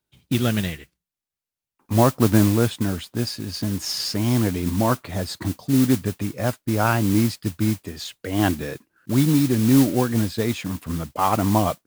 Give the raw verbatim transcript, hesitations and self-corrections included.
eliminated. Mark Levin listeners, this is insanity. Mark has concluded that the F B I needs to be disbanded. We need a new organization from the bottom up.